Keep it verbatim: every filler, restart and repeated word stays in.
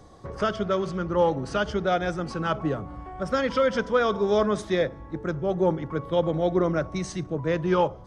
Sad ću da uzmem drogu, sad ću da, ne znam, se napijam. Pa stani čovječe, tvoja odgovornost je i pred Bogom i pred tobom ogromna, ti si pobedio